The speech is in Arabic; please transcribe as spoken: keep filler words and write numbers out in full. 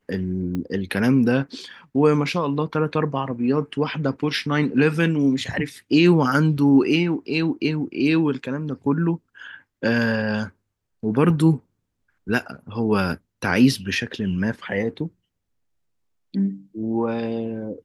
ال الكلام ده. وما شاء الله تلات أربع عربيات، واحدة بورش تسعة إحداشر ومش عارف إيه، وعنده إيه وإيه وإيه وإيه والكلام ده كله. آه وبرضه لا، هو تعيس بشكل ما في حياته. مم. و...